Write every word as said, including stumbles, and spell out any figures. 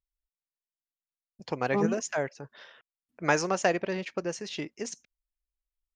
Tomara que dê Vamos. certo. Mais uma série pra gente poder assistir. Sp